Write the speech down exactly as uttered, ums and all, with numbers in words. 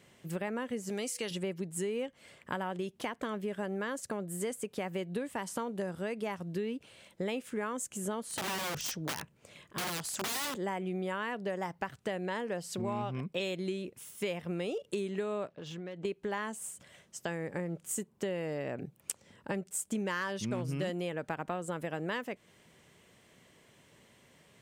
Vraiment résumer ce que je vais vous dire. Alors, les quatre environnements, ce qu'on disait, c'est qu'il y avait deux façons de regarder l'influence qu'ils ont sur leur choix. Alors, soit la lumière de l'appartement le soir, mm-hmm. elle est fermée. Et là, je me déplace. C'est un, un petit, euh, une petite image qu'on mm-hmm. se donnait là, par rapport aux environnements. Fait